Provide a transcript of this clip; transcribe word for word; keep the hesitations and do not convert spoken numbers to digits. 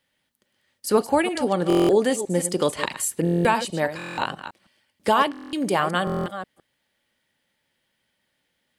So according to one of the oldest mystical texts, the Midrash Merkava, God came down on